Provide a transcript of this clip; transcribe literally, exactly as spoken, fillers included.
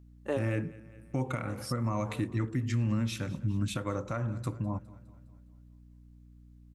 É. É, pô, cara, foi mal aqui. Eu pedi um lanche, um lanche agora à tarde, né? Tô com uma